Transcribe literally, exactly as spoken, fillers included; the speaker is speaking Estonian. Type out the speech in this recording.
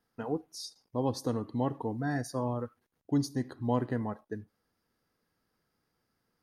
Lääne ots, lavastanud Margo Mäesaar, kunstnik Marge Martin.